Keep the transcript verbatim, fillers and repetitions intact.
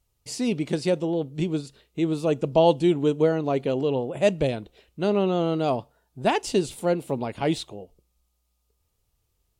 See, because he had the little, he was, he was like the bald dude with wearing like a little headband. No, no, no, no, no. That's his friend from like high school.